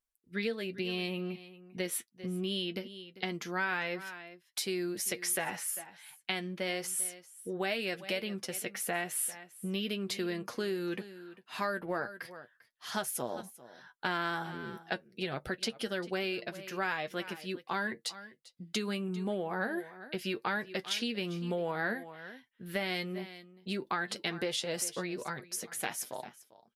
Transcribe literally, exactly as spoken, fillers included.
really being this need and drive to success, and this way of getting to success needing to include hard work, hustle, um, a, you know, a particular way of drive. Like if you aren't doing more, if you aren't achieving more, then you aren't ambitious or you aren't successful.